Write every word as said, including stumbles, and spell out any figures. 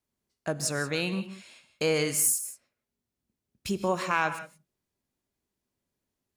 observing is people have